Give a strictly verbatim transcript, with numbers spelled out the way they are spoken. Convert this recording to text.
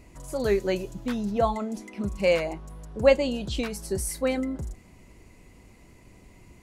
Absolutely beyond compare. Whether you choose to swim,